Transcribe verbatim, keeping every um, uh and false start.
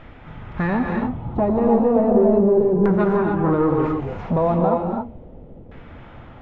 হ্যাঁ চাইলে বাবা না